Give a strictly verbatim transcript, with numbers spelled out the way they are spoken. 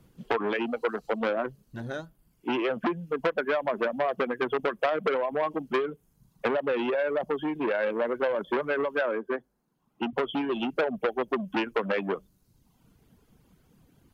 por ley me corresponde dar. Ajá. Y en fin, no importa qué vamos a hacer, vamos a tener que soportar, pero vamos a cumplir en la medida de las posibilidades. La recaudación es lo que a veces imposibilita un poco cumplir con ellos.